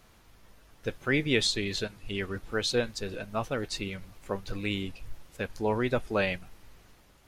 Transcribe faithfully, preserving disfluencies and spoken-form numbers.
The previous season he represented another team from the league, the Florida Flame.